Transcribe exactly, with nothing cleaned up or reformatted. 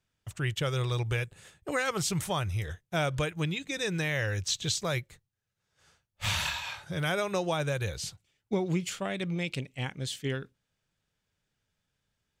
after each other a little bit. And we're having some fun here. Uh, but when you get in there, it's just like, and I don't know why that is. Well, we try to make an atmosphere